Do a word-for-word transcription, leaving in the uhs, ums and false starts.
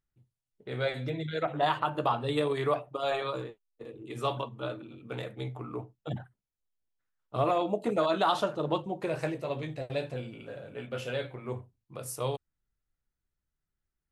يبقى الجني بقى يروح لاي حد بعديه، ويروح بقى ي- يظبط بقى البني ادمين كلهم. اه لو ممكن، لو قال لي عشر طلبات ممكن اخلي طلبين ثلاثه للبشريه كلهم، بس هو